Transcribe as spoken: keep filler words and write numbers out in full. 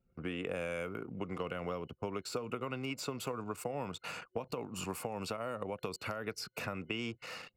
would be uh, wouldn't go down well with the public. So they're going to need some sort of reforms. What those reforms are, or what those targets can be,